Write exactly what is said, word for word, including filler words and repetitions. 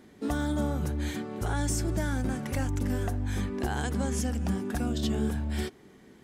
Malo, dva su dana kratka, ta dva zrna grožđa.